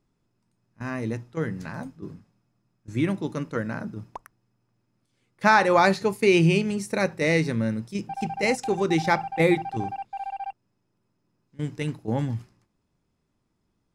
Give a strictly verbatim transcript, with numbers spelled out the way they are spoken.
Ah, ele é tornado? Viram colocando tornado? Cara, eu acho que eu ferrei minha estratégia, mano. Que, que teste que eu vou deixar perto? Não tem como.